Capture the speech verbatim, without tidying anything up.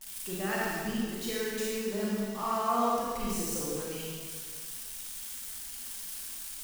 Do not beat the cherry tree limb all to pieces over me.